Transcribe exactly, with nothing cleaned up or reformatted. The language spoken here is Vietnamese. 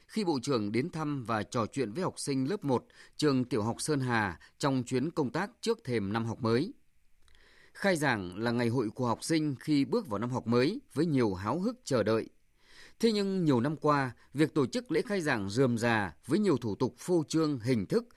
Khi Bộ trưởng đến thăm và trò chuyện với học sinh lớp một trường tiểu học Sơn Hà trong chuyến công tác trước thềm năm học mới. Khai giảng là ngày hội của học sinh khi bước vào năm học mới với nhiều háo hức chờ đợi. Thế nhưng nhiều năm qua, việc tổ chức lễ khai giảng rườm rà với nhiều thủ tục phô trương hình thức